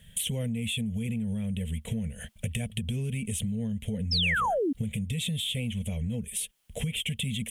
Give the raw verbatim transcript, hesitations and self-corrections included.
To our nation waiting around every corner, adaptability is more important than ever. When conditions change without notice, quick strategic